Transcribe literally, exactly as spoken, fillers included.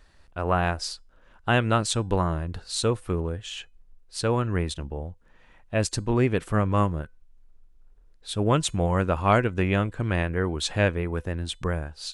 Alas, I am not so blind, so foolish, so unreasonable, as to believe it for a moment. So once more the heart of the young commander was heavy within his breast.